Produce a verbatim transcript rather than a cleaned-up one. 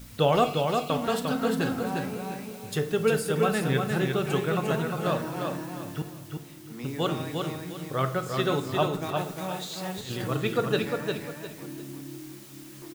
दल दल तटस्थ जेतेबेले सेमाने निर्धारित जोगाण तारीख प्रॉडक्ट उद्भाव डिलीवर भी कर